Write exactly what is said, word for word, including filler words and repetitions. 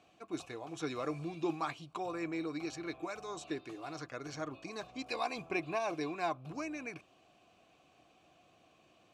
Pues te vamos a llevar a un mundo mágico de melodías y recuerdos que te van a sacar de esa rutina y te van a impregnar de una buena energía.